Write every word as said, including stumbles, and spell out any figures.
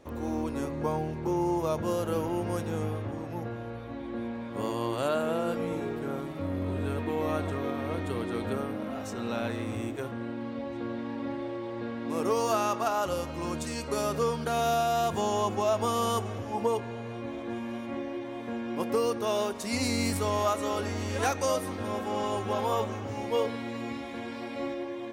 Chizo azoli, yakosu novo, wamo, wamo.